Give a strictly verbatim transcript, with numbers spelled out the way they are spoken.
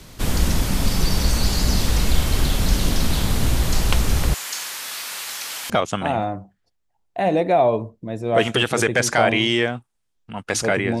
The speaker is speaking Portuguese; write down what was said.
Legal também. Ah, é legal, mas eu A acho gente que a podia gente vai fazer ter que então pescaria, uma ir pra todo pescaria.